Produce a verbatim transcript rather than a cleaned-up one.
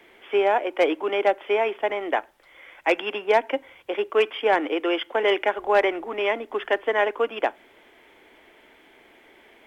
zea eta eguneratzea izanen da. Agiriak herrikoetxean edo eskual elkargoaren gunean ikuskatzen alko dira.